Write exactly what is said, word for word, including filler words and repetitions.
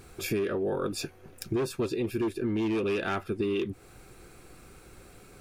Awards. This was introduced immediately after the